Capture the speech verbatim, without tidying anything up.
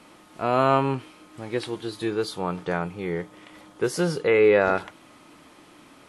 Um, I guess we'll just do this one down here. This is a uh,